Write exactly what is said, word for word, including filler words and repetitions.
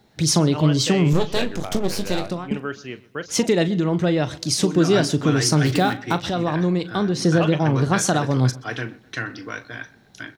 Remplissant les conditions, vaut-elle pour tout le cycle électoral? C'était l'avis de l'employeur qui s'opposait à ce que le syndicat, après avoir nommé un de ses adhérents grâce à la renonce,